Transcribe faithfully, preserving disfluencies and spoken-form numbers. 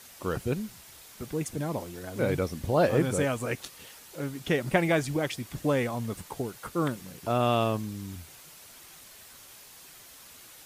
Griffin. But Blake's been out all year, hasn't yeah, he? he doesn't play. I was going to but... say, I was like, okay, I'm counting guys who actually play on the court currently. Um,